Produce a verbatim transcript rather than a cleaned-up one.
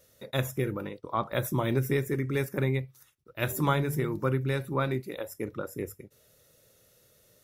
S square बने, तो आप एस माइनस ए से रिप्लेस करेंगे, तो एस माइनस ए ऊपर रिप्लेस हुआ, नीचे एस स्क्वायर प्लस ए स्क्वायर।